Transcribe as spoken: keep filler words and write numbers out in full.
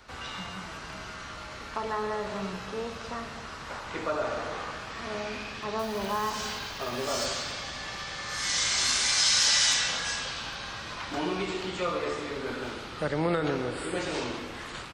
Palabras de mi quecha. ¿Qué palabra? Eh, ¿A dónde va? ¿A dónde va? Bunu bir iki cevap yazıyor. Karımın anımız.